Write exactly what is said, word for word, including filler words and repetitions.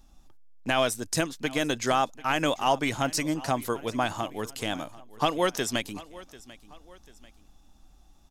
Now, as the temps begin to drop, I know I'll be hunting in comfort with my Huntworth camo. Huntworth is making